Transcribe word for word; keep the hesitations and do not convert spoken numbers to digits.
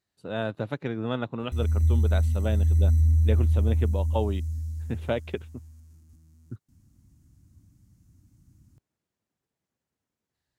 آه، انت فاكر زمان كنا نحضر الكرتون بتاع السبانخ ده، اللي ياكل سبانخ يبقى قوي؟ فاكر؟